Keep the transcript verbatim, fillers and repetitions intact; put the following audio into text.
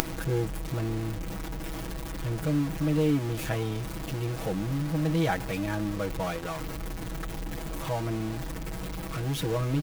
คือมันมันก็ไม่ได้มีใครจริงๆผมก็ไม่ได้อยากแต่งงานบ่อยๆหรอกพอมันมันรู้สึกว่ามันไม่